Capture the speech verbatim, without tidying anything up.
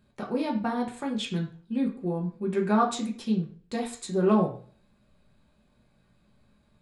that we are bad Frenchmen, lukewarm with regard to the king, deaf to the law.